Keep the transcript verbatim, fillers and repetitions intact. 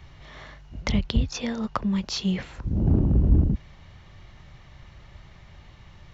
трагедия локомотив